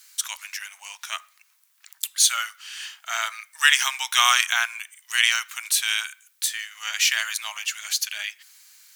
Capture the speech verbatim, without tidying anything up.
Scotland during the World Cup. So, um, really humble guy and really open to, to uh, share his knowledge with us today.